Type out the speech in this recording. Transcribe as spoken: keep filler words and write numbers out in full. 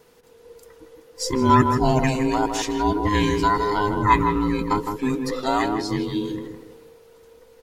Similar coding optional days are held randomly a few times a year.